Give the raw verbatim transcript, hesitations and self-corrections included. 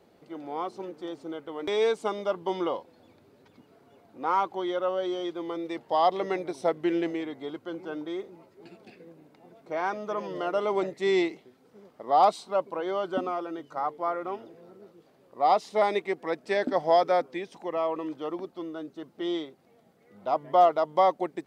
మోసం చేసినటువంటి సందర్భంలో నాకు ఇరవై ఐదు మంది పార్లమెంటు సభ్యుల్ని మీరు గెలిపించండి, కేంద్రం మెడలు ఉంచి రాష్ట్ర ప్రయోజనాలని కాపాడడం, రాష్ట్రానికి ప్రత్యేక హోదా తీసుకురావడం జరుగుతుందని చెప్పి డబ్బా డబ్బా కొట్టి